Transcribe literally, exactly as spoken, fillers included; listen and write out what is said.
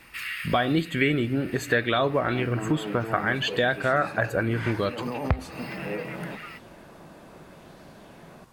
Bei nicht wenigen ist der Glaube an ihren Fußballverein stärker als an ihren Gott.